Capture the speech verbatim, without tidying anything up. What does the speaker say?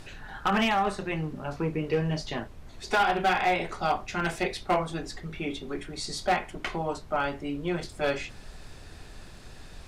How many hours have been have we been doing this, Jen? We started about eight o'clock trying to fix problems with this computer, which we suspect were caused by the newest version.